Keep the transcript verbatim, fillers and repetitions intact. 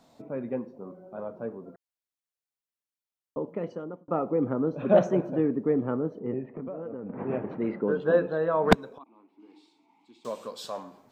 I played against them and I tabled the. Okay, so enough about Grimhammers. The best thing to do with the Grimhammers is convert them yeah. into these gorgeous they, they are in the pipeline for this, just so I've got some.